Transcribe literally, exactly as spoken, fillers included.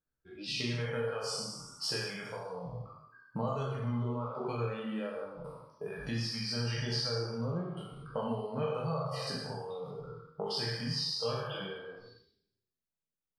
İş kelimekten kastım sevgili falan olmak. Madem ki uygulamak o kadar iyi bir yerden var. E, biz bizden önceki nesillerde bunlar yoktu. Ama onlar daha aktifti bu konularda. Oysa biz daha kötü.